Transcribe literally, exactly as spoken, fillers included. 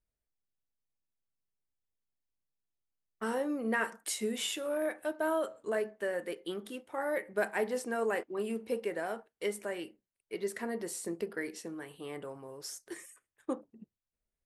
I'm not too sure about like the the inky part, but I just know like when you pick it up, it's like it just kind of disintegrates in my hand almost.